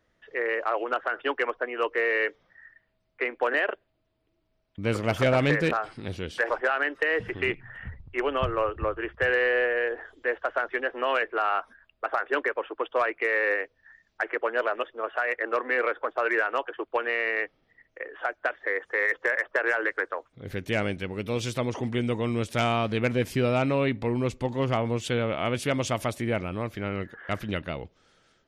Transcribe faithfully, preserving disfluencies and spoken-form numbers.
eh, alguna sanción que hemos tenido que, que imponer. Desgraciadamente, esa, eso es. Desgraciadamente, sí, sí. Y bueno, lo, lo triste de, de estas sanciones no es la, la sanción, que por supuesto hay que hay que ponerla, ¿no? Sino esa enorme responsabilidad, ¿no? Que supone saltarse este, este, este Real Decreto. Efectivamente, porque todos estamos cumpliendo con nuestra deber de ciudadano y por unos pocos vamos a, a ver si vamos a fastidiarla, ¿no? Al final, al fin y al cabo.